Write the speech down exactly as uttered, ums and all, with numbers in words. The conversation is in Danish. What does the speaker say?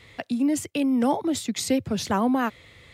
Ines enorme succes på slagmarken